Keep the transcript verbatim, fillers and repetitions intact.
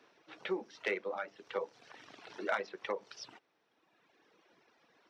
two stable isotope, isotopes.